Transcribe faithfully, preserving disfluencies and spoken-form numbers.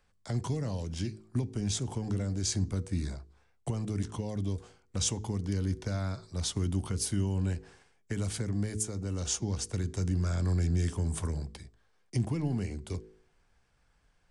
Ancora oggi lo penso con grande simpatia, quando ricordo la sua cordialità, la sua educazione e la fermezza della sua stretta di mano nei miei confronti. In quel momento